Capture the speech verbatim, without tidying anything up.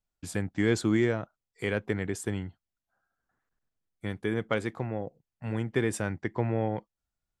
El sentido de su vida era tener este niño. Entonces me parece como muy interesante como